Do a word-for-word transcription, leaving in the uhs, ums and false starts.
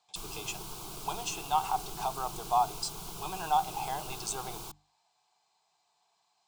Women should not have to cover up their bodies. Women are not inherently deserving of